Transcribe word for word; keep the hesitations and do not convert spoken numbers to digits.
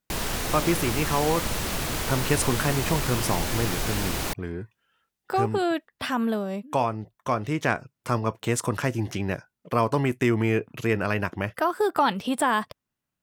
ตอนปีสี่นี่เขาทำเคสคนไข้ในช่วงเทอมสองไม่หรือเทอมหนึ่งหรือก็คือทำเลยก่อนก่อนที่จะทำกับเคสคนไข้จริงๆเนี่ยเราต้องมีติวมีเรียนอะไรหนักไหมก็คือก่อนที่จะ